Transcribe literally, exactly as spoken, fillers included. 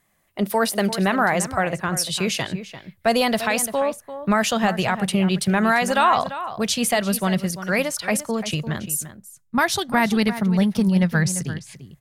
and forced them to memorize a part of the Constitution. By the end of high school, Marshall had the opportunity to memorize it all, which he said was one of his greatest high school achievements. Marshall graduated from Lincoln University.